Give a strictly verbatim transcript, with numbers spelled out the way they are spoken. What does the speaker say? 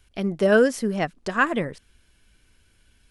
and those who have daughters